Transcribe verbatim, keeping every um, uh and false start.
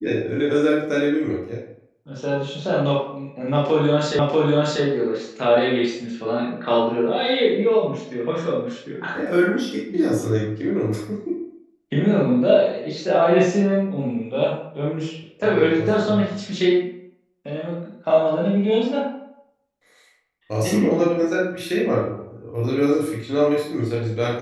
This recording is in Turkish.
Ya, öyle özel bir talebim yok ya. Mesela düşünsene Nap Napolyon şey Napolyon şey diyorlar işte tarihe geçtiniz falan kaldırıyorlar. A, iyi, iyi olmuş diyor, hoş olmuş diyor. E, ölmüş gitmiş aslında kimin umurunda? Kimin umurunda? İşte ailesinin umurunda. Ölmüş. Tabii Allah öldükten sonra korusun. hiçbir şeyin önemi kalmadığını biliyoruz da. Ne Aslında bileyim. ona benzer bir şey var. Orada biraz da fikrini almak istedim. Mesela biz bir